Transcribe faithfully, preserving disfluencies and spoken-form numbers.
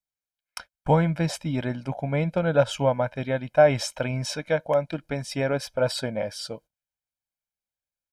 Può investire il documento nella sua materialità estrinseca quanto il pensiero espresso in esso.